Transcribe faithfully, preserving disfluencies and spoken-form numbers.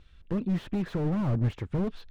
Don't you speak so loud, Mister Phillips.